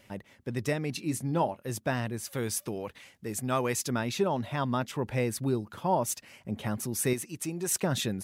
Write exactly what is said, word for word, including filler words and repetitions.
But the damage is not as bad as first thought. There's no estimation on how much repairs will cost, and council says it's in discussions